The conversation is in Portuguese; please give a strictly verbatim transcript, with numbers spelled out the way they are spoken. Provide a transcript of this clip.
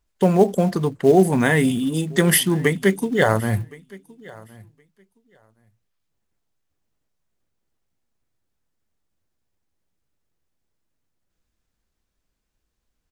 tomou conta do povo, né? E, e tem um estilo bem peculiar, né?